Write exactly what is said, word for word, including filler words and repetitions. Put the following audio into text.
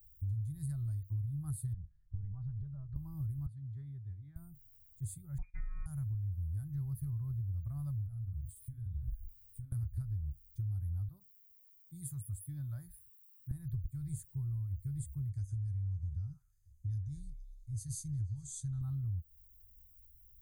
εκείνες οι αλλαγές, ορίμασαν, ορίμασαν και τα άτομα, ορίμασαν και η εταιρεία και σίγουρα πάρα πολύ δουλειά και εγώ θεωρώ ότι από τα πράγματα που κάνουν Student Life, Student Life Academy και Marinato, ίσως το Student Life να είναι το πιο δύσκολο, η πιο δύσκολη καθημερινότητα, γιατί είσαι συνεχώς σε έναν άλλον